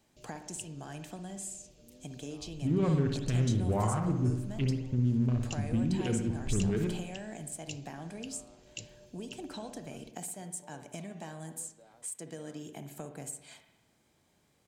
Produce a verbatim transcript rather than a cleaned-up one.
Practicing mindfulness, engaging in intentional physical movement, prioritizing our self-care and setting boundaries, we can cultivate a sense of inner balance, stability, and focus